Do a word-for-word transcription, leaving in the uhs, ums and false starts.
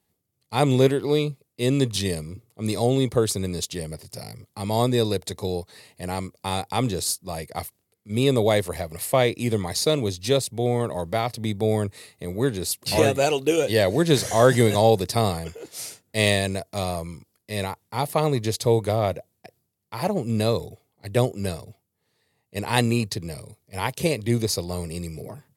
I'm literally in the gym. I'm the only person in this gym at the time. I'm on the elliptical, and I'm I, I'm just like, I, me and the wife are having a fight. Either my son was just born or about to be born, and we're just yeah, argu- that'll do it. Yeah, we're just arguing all the time, and um and I, I finally just told God, I don't know, I don't know, and I need to know, and I can't do this alone anymore.